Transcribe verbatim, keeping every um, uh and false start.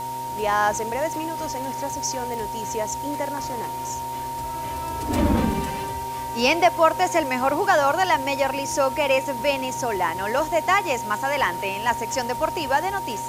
Enviadas en breves minutos en nuestra sección de noticias internacionales. Y en deportes, el mejor jugador de la Major League Soccer es venezolano. Los detalles más adelante en la sección deportiva de noticias.